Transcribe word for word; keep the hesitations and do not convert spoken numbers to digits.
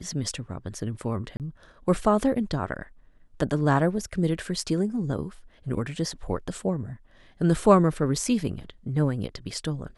Mister Robinson informed him, were father and daughter, that the latter was committed for stealing a loaf in order to support the former, and the former for receiving it, knowing it to be stolen.